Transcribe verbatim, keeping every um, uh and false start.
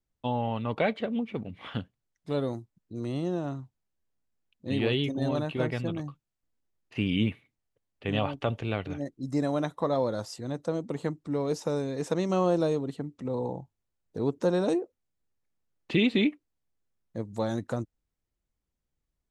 No, no cacha mucho, pues. Claro, mira, eh, Y yo igual ahí tiene como buenas que iba quedando canciones. loco. Sí, tenía Mira, bastantes, la verdad. tiene, y tiene buenas colaboraciones también, por ejemplo, esa, de- esa misma de Eladio, por ejemplo, ¿te gusta el Eladio? Sí, sí. Es buen cantante.